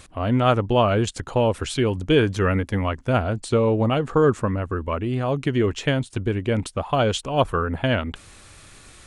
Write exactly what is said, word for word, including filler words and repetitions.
I'm not obliged to call for sealed bids or anything like that, so when I've heard from everybody, I'll give you a chance to bid against the highest offer in hand."